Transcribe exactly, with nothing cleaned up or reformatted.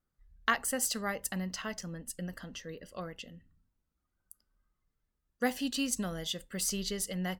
Access to rights and entitlements in the country of origin. Refugees' knowledge of procedures in their